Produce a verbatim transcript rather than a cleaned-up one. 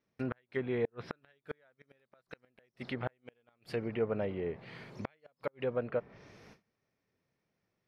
भाई के लिए, रोशन भाई को अभी मेरे पास कमेंट आई थी कि भाई मेरे नाम से वीडियो बनाइए। भाई आपका वीडियो बनकर